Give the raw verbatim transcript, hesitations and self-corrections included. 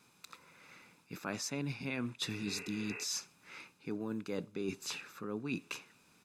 If I send him to his deeds, he won't get bathed for a week.